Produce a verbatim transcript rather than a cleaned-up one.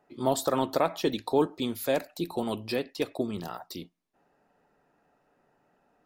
Mostrano tracce di colpi inferti con oggetti acuminati.